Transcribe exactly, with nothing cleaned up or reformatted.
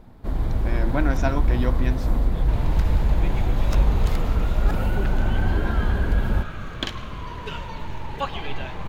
Eh, bueno, es algo que yo pienso. Fuck you, A J.